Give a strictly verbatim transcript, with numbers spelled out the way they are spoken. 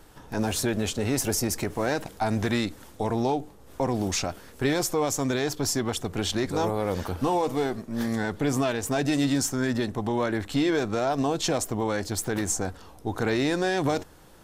Наш сегодняшний гесть – российский поэт Андрей Орлов, Орлуша. Приветствую вас, Андрей, спасибо, что пришли к нам. Доброго ранку. Ну вот вы признались, на один единственный день побывали в Киеве, да, но часто бываете в столице Украины.